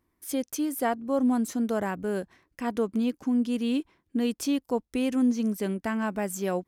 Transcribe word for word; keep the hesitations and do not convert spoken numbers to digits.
सेथि जाटवर्मन सुन्दरआबो कादबनि खुंगिरि नैथि क'प्पेरुनजिंजों दाङाबाजियाव